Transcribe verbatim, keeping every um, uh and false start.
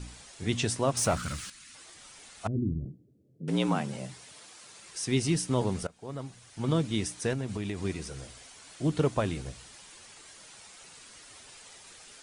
Вячеслав Сахаров. Алина. Внимание! В связи с новым законом многие сцены были вырезаны. Утро Полины.